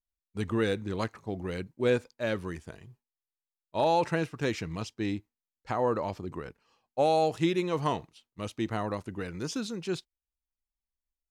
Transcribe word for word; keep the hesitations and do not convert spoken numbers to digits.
the grid, the electrical grid, with everything. All transportation must be powered off of the grid. All heating of homes must be powered off the grid. And this isn't just